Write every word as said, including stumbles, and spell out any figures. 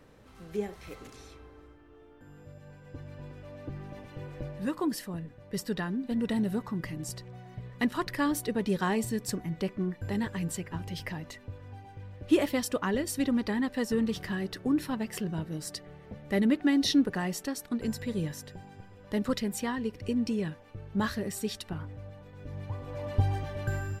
wirke ich. Wirkungsvoll bist du dann, wenn du deine Wirkung kennst. Ein Podcast über die Reise zum Entdecken deiner Einzigartigkeit. Hier erfährst du alles, wie du mit deiner Persönlichkeit unverwechselbar wirst, deine Mitmenschen begeisterst und inspirierst. Dein Potenzial liegt in dir. Mache es sichtbar.